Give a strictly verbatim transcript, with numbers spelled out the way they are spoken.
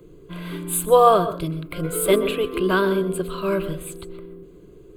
swathed in concentric lines of harvest,